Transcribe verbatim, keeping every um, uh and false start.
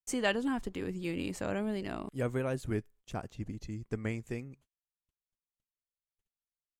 See, that doesn't have to do with uni, so I don't really know. Yeah, I've realised with ChatGPT, the main thing